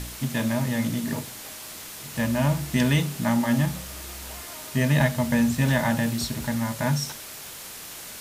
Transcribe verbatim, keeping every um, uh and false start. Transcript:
Ini channel, yang ini grup. Channel, pilih namanya, pilih icon pensil yang ada di sudukan atas.